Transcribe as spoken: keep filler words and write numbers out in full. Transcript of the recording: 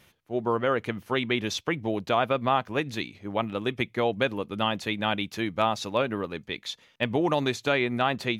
Former American three-metre springboard diver Mark Lindsay, who won an Olympic gold medal at the nineteen ninety-two Barcelona Olympics. And born on this day in nineteen